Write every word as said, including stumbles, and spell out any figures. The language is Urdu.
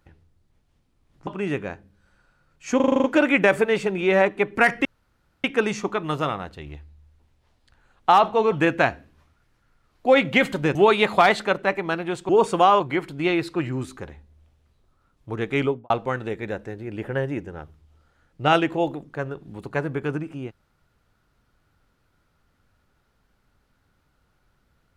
اپنی جگہ ہے. شکر کی ڈیفینیشن یہ ہے کہ پریکٹیکلی شکر نظر آنا چاہیے. آپ کو اگر دیتا ہے کوئی گفٹ دے, وہ یہ خواہش کرتا ہے کہ میں نے جو اس کو وہ سوا گفٹ دیا اس کو یوز کرے. مجھے کئی لوگ بال پوائنٹ دے کے جاتے ہیں, جی لکھنا ہے جی اتنا, نہ لکھو, وہ تو کہتے ہیں بے قدری کی ہے.